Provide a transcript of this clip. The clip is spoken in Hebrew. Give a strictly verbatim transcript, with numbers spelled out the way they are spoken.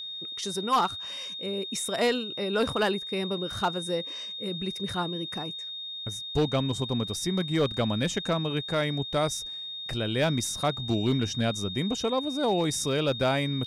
כשזה נוח, ישראל לא יכולה להתקיים במרחב הזה בלי תמיכה אמריקאית. אז פה גם נושאות המטוסים מגיעות, גם הנשק האמריקאי מוטס, כללי המשחק ברורים לשני הצדדים בשלב הזה, או ישראל עדיין